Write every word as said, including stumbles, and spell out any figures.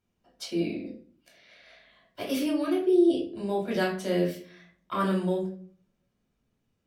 two. But if you want to be more productive on a more